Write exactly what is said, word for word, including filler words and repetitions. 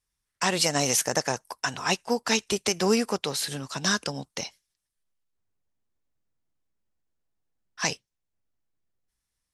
あるじゃないですか。だから、あの、愛好会って一体どういうことをするのかなと思って。はい。